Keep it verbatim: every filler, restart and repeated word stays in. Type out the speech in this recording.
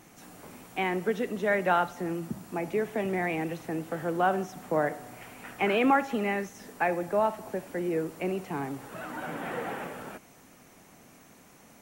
And Bridget and Jerry Dobson, my dear friend Mary Anderson, for her love and support. And A. Martinez, I would go off a cliff for you anytime.